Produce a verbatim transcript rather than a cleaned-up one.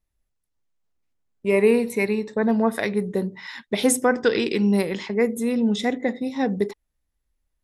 يا ريت يا ريت، وانا موافقة جدا. بحيث برضو ايه ان الحاجات دي المشاركة فيها